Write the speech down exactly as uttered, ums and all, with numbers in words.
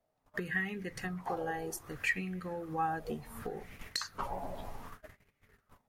Behind the temple lies the Tringle Wadi Fort.